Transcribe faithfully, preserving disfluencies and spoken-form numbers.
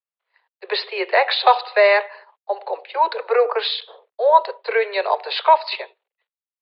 Er bestiet ek software om computerbrûkers oan te trúnjen op de skoftsjen.